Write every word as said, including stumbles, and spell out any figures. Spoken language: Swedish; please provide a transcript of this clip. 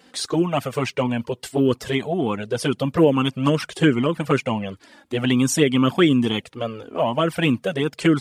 skorna för första gången på två, tre år. Dessutom provar man ett norskt huvudlag för första gången. Det är väl ingen segermaskin direkt, men ja, varför inte? Det är ett kul